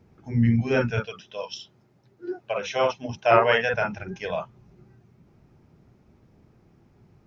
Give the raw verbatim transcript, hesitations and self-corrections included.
convinguda entre tots dos. Per això es mostrava ella tan tranquil·la.